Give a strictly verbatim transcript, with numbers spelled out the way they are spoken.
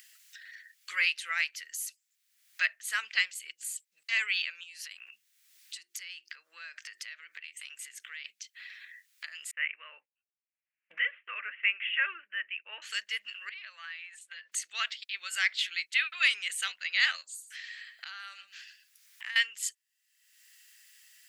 great writers. But sometimes it's very amusing to take a work that everybody thinks is great and say, well, this sort of thing shows that the author didn't realize that what he was actually doing is something else. Um, and